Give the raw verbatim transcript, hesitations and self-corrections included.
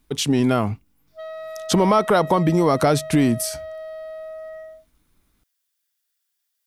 Watch me now. So mama crab come begin waka straight.